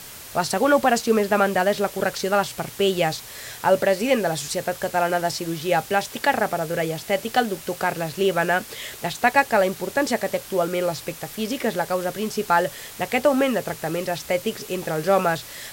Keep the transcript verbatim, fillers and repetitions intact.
La segona operació més demandada és la correcció de les parpelles. El president de la Societat Catalana de Cirurgia Plàstica, Reparadora i Estètica, el doctor Carles Líbana, destaca que la importància que té actualment l'aspecte físic és la causa principal d'aquest augment de tractaments estètics entre els homes.